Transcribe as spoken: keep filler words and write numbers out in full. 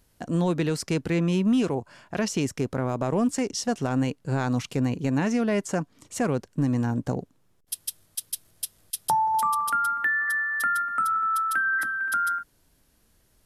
Нобелевской преміі міру расійскай праваабаронцай Святланай Ганушкінай. Яна з'яўляецца сярод намінантаў.